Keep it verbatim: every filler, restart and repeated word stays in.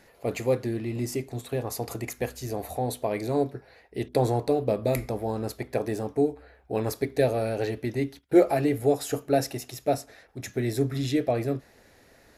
Enfin, tu vois, de les laisser construire un centre d'expertise en France, par exemple, et de temps en temps, bah, bam, t'envoies un inspecteur des impôts ou un inspecteur euh, R G P D qui peut aller voir sur place qu'est-ce qui se passe, ou tu peux les obliger, par exemple.